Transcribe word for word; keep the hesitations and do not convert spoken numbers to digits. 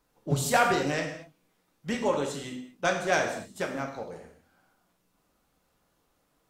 有写明的，美国就是咱遮的是占领国的。